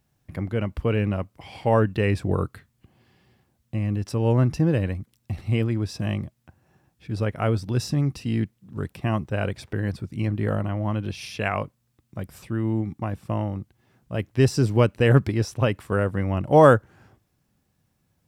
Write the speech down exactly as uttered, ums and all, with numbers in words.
Like I'm going to put in a hard day's work. And it's a little intimidating. And Haley was saying, she was like, I was listening to you recount that experience with E M D R and I wanted to shout like through my phone, like this is what therapy is like for everyone. Or